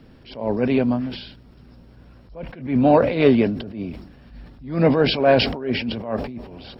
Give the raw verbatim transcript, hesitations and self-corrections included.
is already among us. What could be more alien to the universal aspirations of our peoples